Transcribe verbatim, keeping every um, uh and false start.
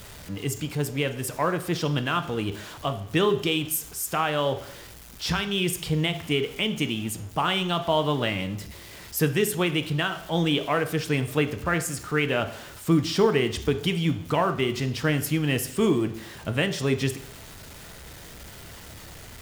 is because we have this artificial monopoly of Bill Gates style Chinese connected entities buying up all the land. So this way they can not only artificially inflate the prices, create a food shortage, but give you garbage and transhumanist food, eventually just